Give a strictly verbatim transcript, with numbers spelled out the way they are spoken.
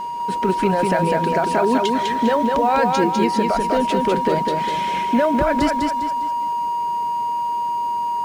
para o financiamento da saúde, não pode, isso é bastante importante, não pode